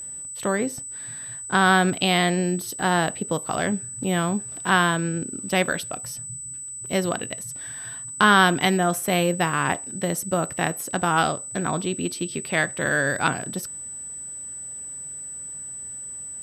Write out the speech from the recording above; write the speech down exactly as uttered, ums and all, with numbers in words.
stories. Um, and uh, people of color, you know, um, diverse books is what it is. Um, and they'll say that this book that's about an L G B T Q character uh, just